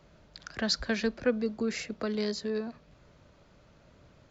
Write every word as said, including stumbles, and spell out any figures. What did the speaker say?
расскажи про бегущий по лезвию